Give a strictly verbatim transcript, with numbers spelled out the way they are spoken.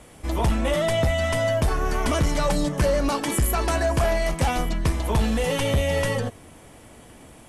Vomela maninga upema usisamale weka. Vomela